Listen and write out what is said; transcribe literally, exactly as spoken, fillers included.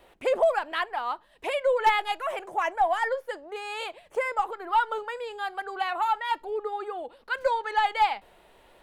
พี่พูดแบบนั้นเหรอพี่ดูแลไงก็เห็นขวัญแบบว่ารู้สึกดีที่บอกคนอื่นว่ามึงไม่มีเงินมาดูแลพ่อแม่กูดูอยู่ก็ดูไปเลยเด้